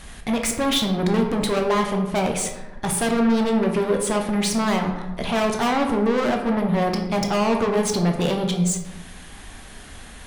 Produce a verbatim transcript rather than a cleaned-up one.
An expression would leap into a laughing face, a subtle meaning reveal itself in her smile that held all the lure of womanhood and all the wisdom of the ages.